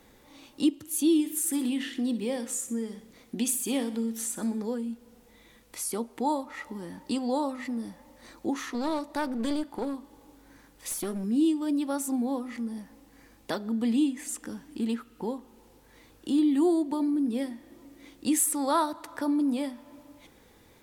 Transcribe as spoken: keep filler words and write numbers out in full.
И птицы лишь небесные беседуют со мной. Все пошлое и ложное ушло так далеко, все мило невозможное так близко и легко. И любо мне, и сладко мне,